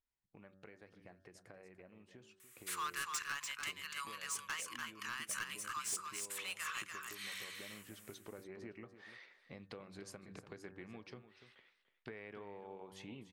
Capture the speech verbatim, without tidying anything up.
una empresa gigantesca de, de anuncios que fordert eine Deckelung des Eigeneinhaltskosten Pflegeheime. Un motor de anuncios, pues por así decirlo. Entonces también te puede servir mucho. Pero sí,